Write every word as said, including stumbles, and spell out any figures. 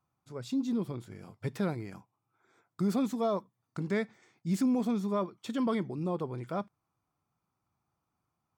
선수가 신진우 선수예요. 베테랑이에요. 그 선수가 근데 이승모 선수가 최전방에 못 나오다 보니까